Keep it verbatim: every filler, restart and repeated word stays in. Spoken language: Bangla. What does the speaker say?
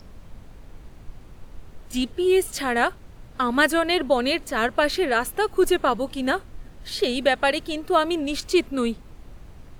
জিপিএস ছাড়া আমাজনের বনের চারপাশে রাস্তা খুঁজে পাবো কিনা সেই ব্যাপারে কিন্তু আমি নিশ্চিত নই।